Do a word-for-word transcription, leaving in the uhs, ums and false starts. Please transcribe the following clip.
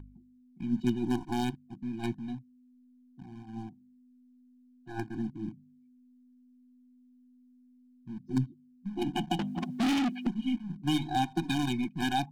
इन चीज़ों को और अपनी लाइफ में क्या करना चाहिए। नहीं आपको क्या लगे, खैर आप